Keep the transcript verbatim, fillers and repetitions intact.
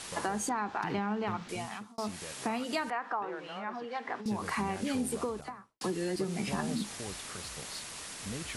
打到下巴，量两边，然后反正一定要给它搞匀，然后一定要给它抹开，面积够大，我觉得就没啥问题。